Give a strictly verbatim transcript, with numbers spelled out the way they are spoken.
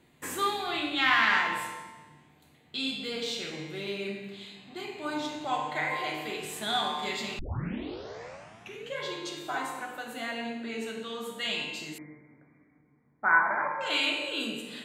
unhas. E deixa eu ver, depois de qualquer refeição que a gente... O que, que a gente faz para fazer a limpeza dos dentes? Parabéns!